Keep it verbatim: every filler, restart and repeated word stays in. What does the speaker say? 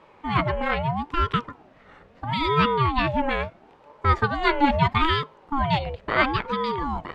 หนูอยากทำงานเนี่ยไม่กล้ากันเขาไม่ได้เงินเยอะแยะใช่ไหมแต่เขาก็เงินเดือนเยอะแต่กูเนี่ยอยู่ที่บ้านเนี่ยที่มีลูกอะ